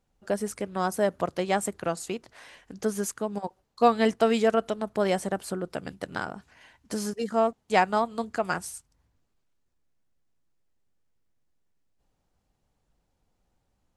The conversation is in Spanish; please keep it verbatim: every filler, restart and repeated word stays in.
casi es que no hace deporte, ya hace CrossFit. Entonces, como con el tobillo roto no podía hacer absolutamente nada. Entonces dijo, ya no, nunca más.